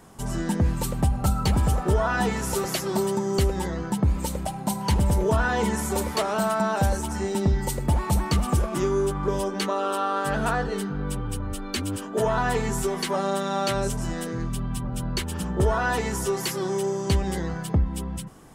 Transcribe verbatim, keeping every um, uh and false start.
Why so soon? Why so fast? You broke my heart. Why so fast? Why so soon?